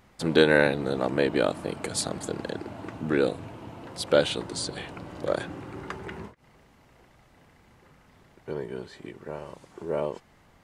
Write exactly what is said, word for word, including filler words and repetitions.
some dinner, and then I'll, maybe I'll think of something real special to say. Bye. I'm gonna go see Route. Route.